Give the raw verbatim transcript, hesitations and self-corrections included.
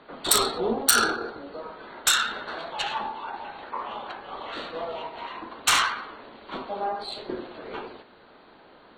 Well, that's sugar free.